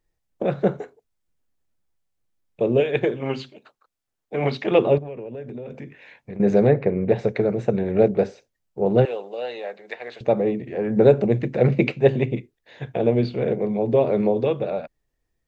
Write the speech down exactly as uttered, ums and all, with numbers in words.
والله المشكله المشكله الاكبر والله دلوقتي ان زمان كان بيحصل كده مثلا للولاد بس. والله والله يعني دي حاجه شفتها بعيني، يعني البنات طب انت بتعملي كده ليه؟ انا مش فاهم الموضوع الموضوع بقى.